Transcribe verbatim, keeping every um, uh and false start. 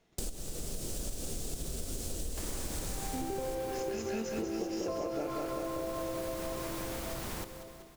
Сказал сапога.